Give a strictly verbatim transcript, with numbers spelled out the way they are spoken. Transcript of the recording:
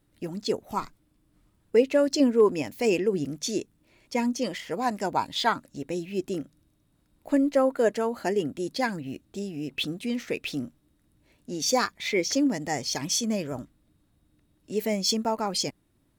永久化。维州进入免费露营季，将近十万个晚上已被预定。昆州各州和领地降雨低于平均水平。以下是新闻的详细内容。一份新报告显示，